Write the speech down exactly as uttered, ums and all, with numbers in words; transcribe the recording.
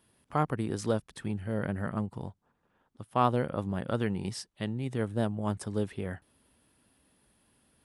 Property is left between her and her uncle, the father of my other niece, and neither of them want to live here.